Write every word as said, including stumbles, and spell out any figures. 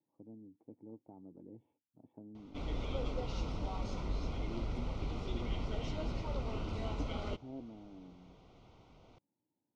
خدها من التراك اللي هو بتاع ما بلاش عشان ما